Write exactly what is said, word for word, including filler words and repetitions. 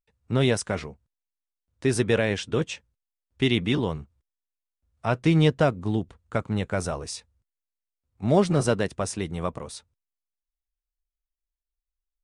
но я скажу. Ты забираешь дочь? Перебил он. А ты не так глуп, как мне казалось. Можно задать последний вопрос?